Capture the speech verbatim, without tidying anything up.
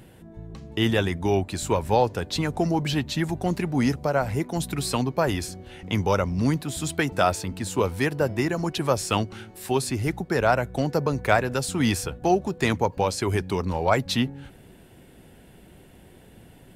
Ele alegou que sua volta tinha como objetivo contribuir para a reconstrução do país, embora muitos suspeitassem que sua verdadeira motivação fosse recuperar a conta bancária da Suíça, pouco tempo após seu retorno ao Haiti,